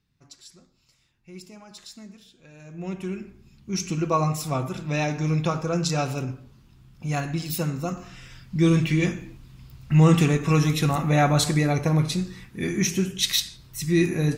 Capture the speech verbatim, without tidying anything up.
çıkışlı. H D M I çıkış nedir? E, monitörün üç türlü bağlantısı vardır veya görüntü aktaran cihazların. Yani bilgisayarınızdan görüntüyü monitöre, projeksiyona veya başka bir yere aktarmak için üç tür çıkış tipi